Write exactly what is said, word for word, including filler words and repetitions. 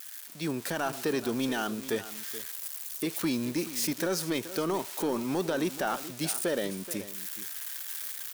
di un carattere dominante e quindi si trasmettono con modalità differenti.